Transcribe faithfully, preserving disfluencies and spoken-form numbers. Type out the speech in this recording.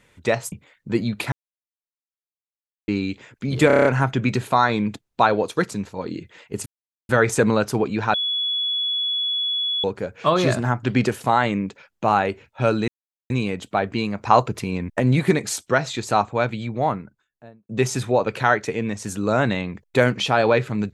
destiny that you can be, but you yeah. don't have to be defined by what's written for you. It's very similar to what you had. Walker. Oh, she yeah. doesn't have to be defined by her lineage, by being a Palpatine, and you can express yourself however you want. And this is what the character in this is learning. Don't shy away from the